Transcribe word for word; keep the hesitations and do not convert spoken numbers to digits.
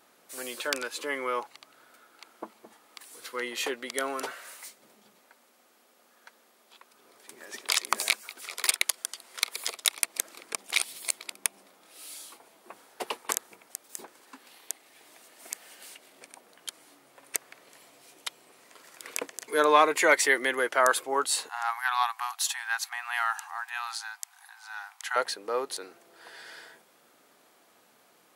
when you turn the steering wheel which way you should be going. If you guys can see that. We got a lot of trucks here at Midway Power Sports. Uh, we got a lot of boats too. That's mainly our, our deal is, uh, is uh, trucks and boats. And